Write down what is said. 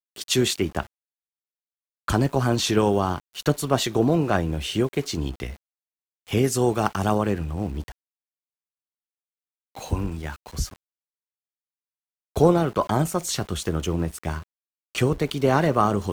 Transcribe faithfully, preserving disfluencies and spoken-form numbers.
喜中していた。金子半四郎は一橋御門街の日よけ地にいて、平蔵が現れるのを見た。今夜こそ。こうなると暗殺者としての情熱が強敵であればあるほ